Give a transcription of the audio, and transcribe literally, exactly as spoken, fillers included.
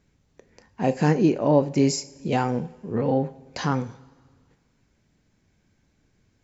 I can't eat all of this Yang Rou Tang